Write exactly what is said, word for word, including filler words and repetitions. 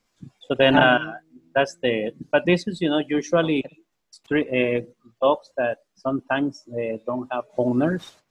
So then uh, that's the, but this is, you know, usually street, uh, dogs that sometimes uh, don't have owners.